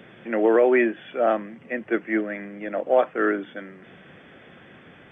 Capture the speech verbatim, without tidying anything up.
you know, we're always um, interviewing, you know, authors and